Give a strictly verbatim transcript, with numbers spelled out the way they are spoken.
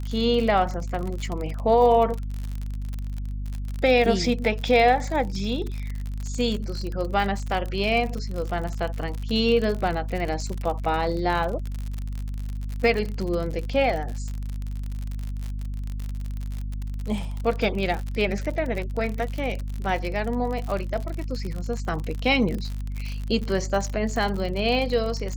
tranquila, vas a estar mucho mejor. Pero si Sí, te quedas allí, sí, tus hijos van a estar bien, tus hijos van a estar tranquilos, van a tener a su papá al lado, pero ¿y tú dónde quedas? Porque mira, tienes que tener en cuenta que va a llegar un momento, ahorita porque tus hijos están pequeños y tú estás pensando en ellos y